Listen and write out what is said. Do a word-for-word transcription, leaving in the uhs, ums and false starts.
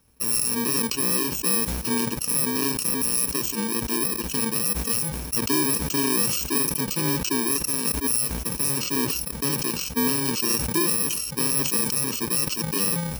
Continue to